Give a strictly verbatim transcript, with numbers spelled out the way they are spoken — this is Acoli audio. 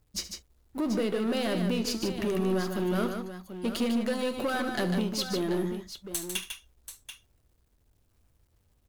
gubedo me abic I piem ywak lok I kin gangi kwan abic bene.